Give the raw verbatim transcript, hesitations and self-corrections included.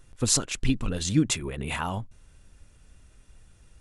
For such people as you two, anyhow.